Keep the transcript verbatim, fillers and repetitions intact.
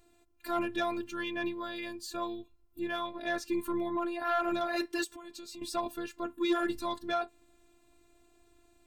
kind of down the drain anyway, and so, you know, asking for more money, I don't know, at this point it just seems selfish, but we already talked about